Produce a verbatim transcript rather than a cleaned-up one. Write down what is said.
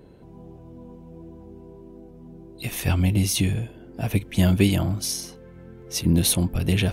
et fermez les yeux avec bienveillance s'ils ne sont pas déjà